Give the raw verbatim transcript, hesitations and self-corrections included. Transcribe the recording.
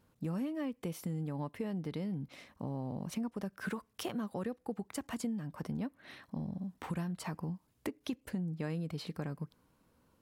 여행할 때 쓰는 영어 표현들은 어, 생각보다 그렇게 막 어렵고 복잡하지는 않거든요. 어, 보람차고 뜻깊은 여행이 되실 거라고